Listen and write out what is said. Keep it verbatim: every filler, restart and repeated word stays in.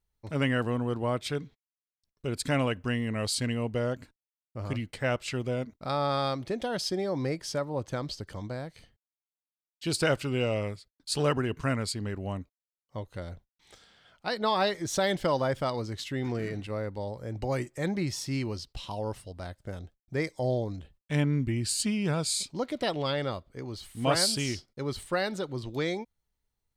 I think everyone would watch it. But it's kind of like bringing Arsenio back. Uh-huh. Could you capture that? Um, didn't Arsenio make several attempts to come back? Just after the uh, Celebrity Apprentice, he made one. Okay. I no, I Seinfeld I thought was extremely enjoyable. And boy, N B C was powerful back then. They owned N B C us. Look at that lineup. It was Friends. Must see. It was Friends. It was Wing.